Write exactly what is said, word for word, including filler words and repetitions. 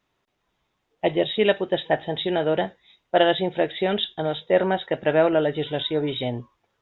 Exercir la potestat sancionadora per a les infraccions en els termes que preveu la legislació vigent.